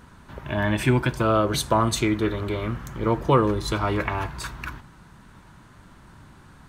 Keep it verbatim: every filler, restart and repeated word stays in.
And if you look at the response you did in game, it'll correlate to how you act.